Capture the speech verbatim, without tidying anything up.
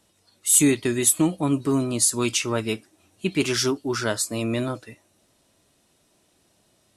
Всю эту весну он был не свой человек и пережил ужасные минуты.